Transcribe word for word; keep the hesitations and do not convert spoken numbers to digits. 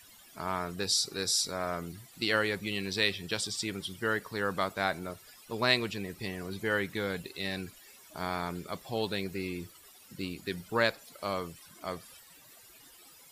uh, this this um, the area of unionization. Justice Stevens was very clear about that, and the, the language in the opinion was very good in um, upholding the the the breadth of of